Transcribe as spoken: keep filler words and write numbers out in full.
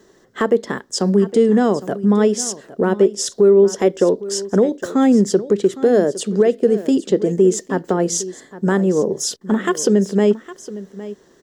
habitats, and we do know that mice, rabbits, squirrels, hedgehogs, and all kinds of British birds regularly featured in these advice manuals. And I have some information.